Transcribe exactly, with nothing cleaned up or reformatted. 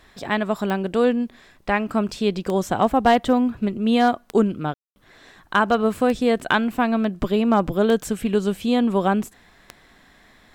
Eine Woche lang gedulden, dann kommt hier die große Aufarbeitung mit mir und Marie. Aber bevor ich hier jetzt anfange mit Bremer Brille zu philosophieren, woran es